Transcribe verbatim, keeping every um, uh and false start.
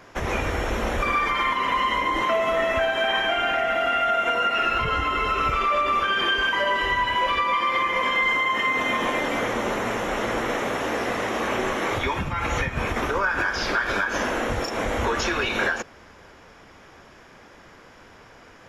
ご注意ください。